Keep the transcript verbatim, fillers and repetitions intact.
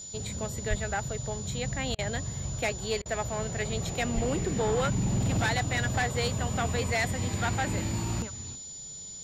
A gente conseguiu agendar foi Pontinha Caiena, que a guia ele estava falando pra gente que é muito boa, que vale a pena fazer, então talvez essa a gente vá fazer.